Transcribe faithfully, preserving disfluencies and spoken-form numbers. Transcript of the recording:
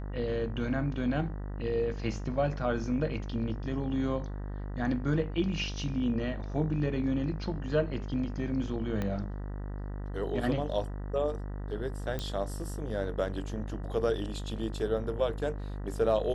e, dönem dönem e, festival tarzında etkinlikler oluyor. Yani böyle el işçiliğine, hobilere yönelik çok güzel etkinliklerimiz oluyor ya. E, o Yani zaman aslında evet sen şanslısın yani bence çünkü bu kadar el işçiliği çevrende varken mesela